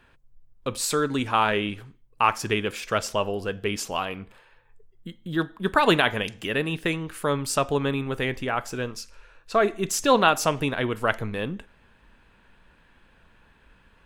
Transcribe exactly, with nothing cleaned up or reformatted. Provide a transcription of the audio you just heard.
absurdly high oxidative stress levels at baseline, you're you're probably not going to get anything from supplementing with antioxidants. So I, it's still not something I would recommend.